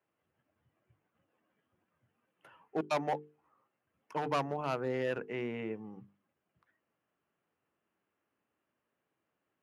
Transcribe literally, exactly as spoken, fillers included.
O vamos, o vamos a ver, em,